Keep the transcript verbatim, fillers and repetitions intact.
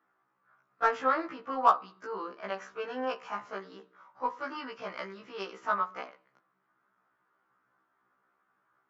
By showing people what we do and explaining it carefully, hopefully we can alleviate some of that.